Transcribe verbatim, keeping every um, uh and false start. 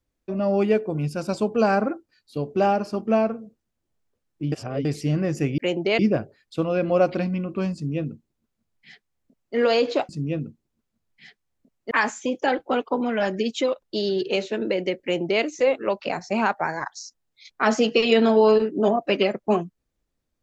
una olla, comienzas a soplar, soplar, soplar, y ya se enciende Prender. enseguida. Eso no demora tres minutos encendiendo. Lo he hecho encendiendo. así tal cual como lo has dicho, y eso en vez de prenderse, lo que hace es apagarse. Así que yo no voy, no voy a pelear con,